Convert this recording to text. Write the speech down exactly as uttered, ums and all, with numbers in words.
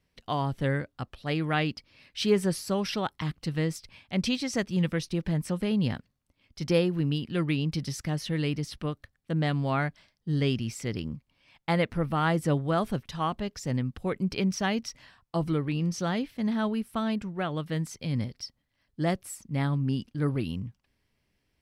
author, a playwright. She is a social activist and teaches at the University of Pennsylvania. Today, we meet Lorene to discuss her latest book, the memoir, Lady Sitting. And it provides a wealth of topics and important insights of Lorene's life and how we find relevance in it. Let's now meet Lorene.